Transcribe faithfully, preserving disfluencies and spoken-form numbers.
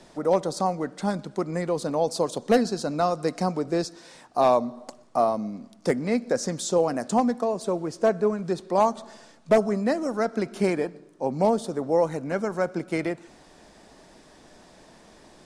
With ultrasound, we're trying to put needles in all sorts of places, and now they come with this um, um, technique that seems so anatomical. So we start doing these blocks, but we never replicated, or most of the world had never replicated,